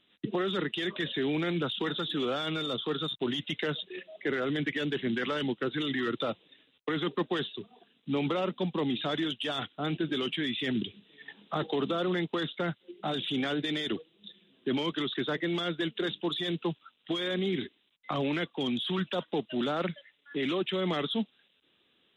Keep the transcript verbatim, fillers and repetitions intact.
Y por eso se requiere que se unan las fuerzas ciudadanas, las fuerzas políticas que realmente quieran defender la democracia y la libertad. Por eso he propuesto nombrar compromisarios ya, antes del ocho de diciembre, acordar una encuesta al final de enero, de modo que los que saquen más del tres por ciento puedan ir a una consulta popular el ocho de marzo